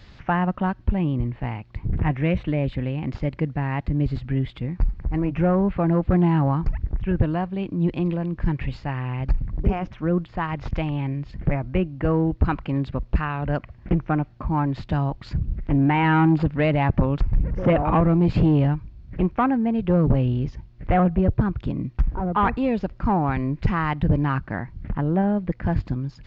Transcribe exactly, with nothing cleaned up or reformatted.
Five o'clock plain, in fact. I dressed leisurely and said goodbye to Missus Brewster, and we drove for an over an hour through the lovely New England countryside, past roadside stands where big gold pumpkins were piled up in front of corn stalks, and mounds of red apples said autumn is here. In front of many doorways there would be a pumpkin, or ears of corn tied to the knocker. I loved the customs